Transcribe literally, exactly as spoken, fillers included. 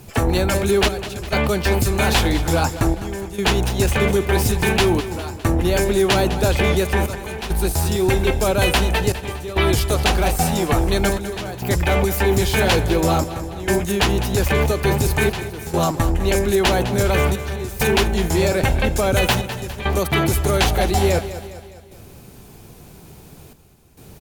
Мне наплевать, чем закончится наша игра. Не удивить, если мы просидим до утра. Мне плевать, даже если закончатся силы. Не поразить, если сделаешь что-то красиво. Мне наплевать, когда мысли мешают делам. Не удивить, если кто-то здесь припит ислам. Мне плевать на различия силы и веры. Не поразить, если просто ты строишь карьеру.